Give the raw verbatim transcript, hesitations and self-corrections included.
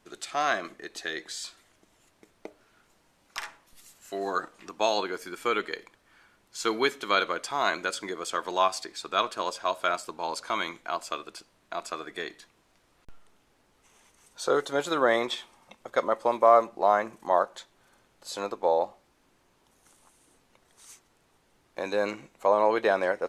for the time it takes for the ball to go through the photo gate. So width divided by time, that's going to give us our velocity. So that'll tell us how fast the ball is coming outside of the, t outside of the gate. So to measure the range, I've got my plumb bob line marked, the center of the ball, and then following all the way down there, that's